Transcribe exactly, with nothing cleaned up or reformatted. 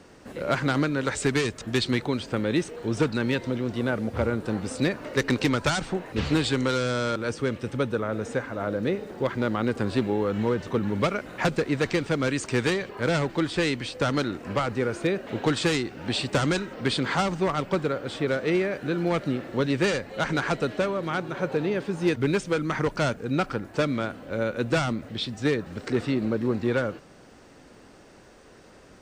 احنا عملنا الحسابات باش ما يكونش ثم ريسك وزدنا مئة مليون دينار مقارنه بالسنه، لكن كما تعرفوا تنجم الاسوام تتبدل على الساحه العالميه واحنا معناتها نجيبوا المواد الكل من برا. حتى اذا كان ثم ريسك هذا راهو كل شيء باش يتعمل بعد دراسات وكل شيء باش يتعمل باش نحافظوا على القدره الشرائيه للمواطنين، ولذا احنا حتى توا ما عندنا حتى نيه في الزياده. بالنسبه للمحروقات النقل تم الدعم باش يتزاد ب ثلاثين مليون دينار